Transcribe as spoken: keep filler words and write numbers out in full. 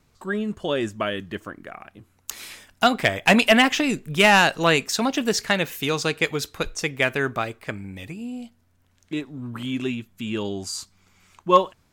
Screenplay is by a different guy. Okay. I mean, and actually, yeah, like, so much of this kind of feels like it was put together by committee. It really feels... Well,